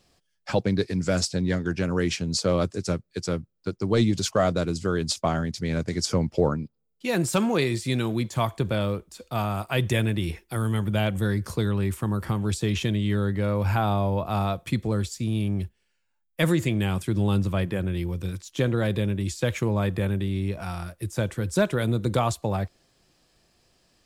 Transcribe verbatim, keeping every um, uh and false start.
helping to invest in younger generations. So it's a, it's a, the, the way you describe that is very inspiring to me. And I think it's so important. Yeah, in some ways, you know, we talked about uh, identity. I remember that very clearly from our conversation a year ago, how uh, people are seeing everything now through the lens of identity, whether it's gender identity, sexual identity, uh, et cetera, et cetera, and that the gospel act